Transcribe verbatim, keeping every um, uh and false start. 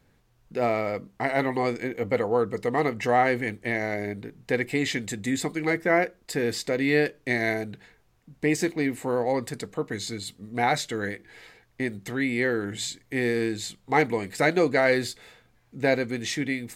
uh, I, I don't know a better word, but the amount of drive and, and dedication to do something like that, to study it, and basically for all intents and purposes, master it in three years is mind blowing. Because I know guys that have been shooting